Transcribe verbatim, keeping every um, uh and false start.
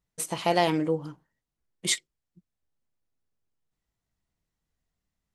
استحالة يعملوها. مش